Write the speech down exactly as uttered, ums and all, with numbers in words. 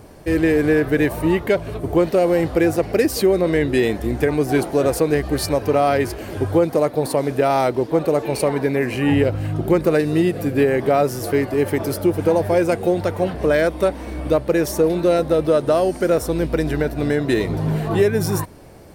Ele, ele verifica o quanto a empresa pressiona o meio ambiente, em termos de exploração de recursos naturais, o quanto ela consome de água, o quanto ela consome de energia, o quanto ela emite de gases de efeito estufa. Então ela faz a conta completa da pressão da, da, da, da operação do empreendimento no meio ambiente. E eles